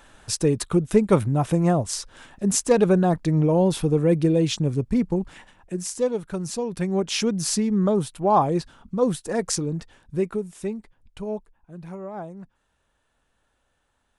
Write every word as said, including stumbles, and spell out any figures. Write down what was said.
States could think of nothing else. Instead of enacting laws for the regulation of the people, instead of consulting what should seem most wise, most excellent, they could think, talk, and harangue